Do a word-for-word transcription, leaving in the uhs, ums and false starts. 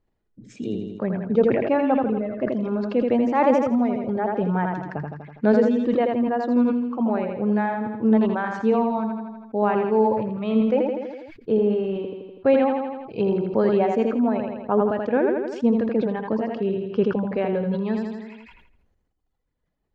Sí, bueno, yo creo que lo primero que tenemos que pensar es como de una temática. No sé si tú ya tengas un, como de una, una animación o algo en mente, eh, pero eh, podría ser como de Paw Patrol. Siento que es una cosa que, que como que a los niños